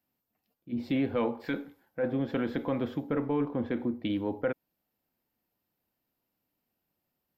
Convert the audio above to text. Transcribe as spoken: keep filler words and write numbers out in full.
I Seahawks raggiunsero il secondo Super Bowl consecutivo, perdendo